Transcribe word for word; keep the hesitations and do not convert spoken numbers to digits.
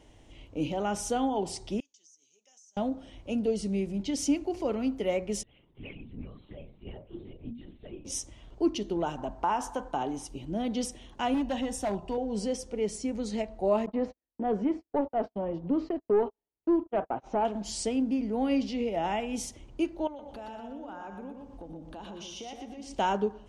Em relação aos kits de irrigação, em dois mil e vinte e cinco foram entregues seis mil seiscentos e vinte e seis. O titular da pasta, Thales Fernandes, ainda ressaltou os expressivos recordes nas exportações do setor, que ultrapassaram cem bilhões de reais e colocaram o agro como carro-chefe do Estado